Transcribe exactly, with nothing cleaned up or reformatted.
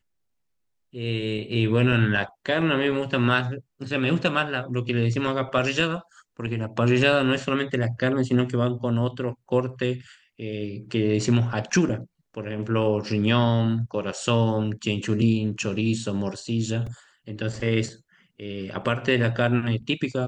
Eh, y bueno, en la carne a mí me gusta más, o sea, me gusta más la- lo que le decimos acá parrillada, porque la parrillada no es solamente la carne, sino que van con otros cortes eh, que decimos achura. Por ejemplo, riñón, corazón, chinchulín, chorizo, morcilla. Entonces, eh, aparte de la carne típica